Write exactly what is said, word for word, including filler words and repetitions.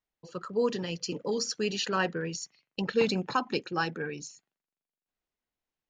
for coordinating all Swedish libraries, including public libraries.